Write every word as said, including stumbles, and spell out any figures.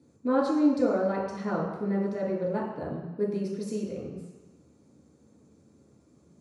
Marjorie and Dora liked to help, whenever Debbie would let them, with these proceedings.